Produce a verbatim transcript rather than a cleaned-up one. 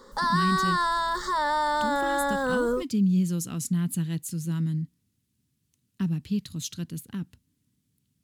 meinte, du warst doch auch mit dem Jesus aus Nazareth zusammen. Aber Petrus stritt es ab.